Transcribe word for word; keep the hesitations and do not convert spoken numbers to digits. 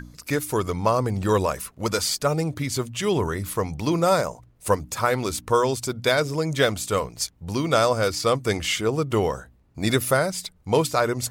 Gift for the mom in your life with a stunning piece of jewelry from Blue Nile. From timeless pearls to dazzling gemstones, Blue Nile has something she'll adore. Need it fast? Most items